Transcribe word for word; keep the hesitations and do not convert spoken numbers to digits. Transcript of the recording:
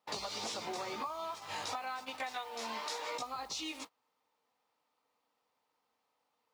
dumating sa buhay mo, marami ka ng mga achievements.